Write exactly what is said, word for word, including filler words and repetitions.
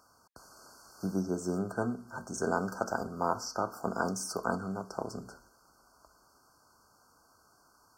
Wie wir hier sehen können, hat diese Landkarte einen Maßstab von eins zu hunderttausend.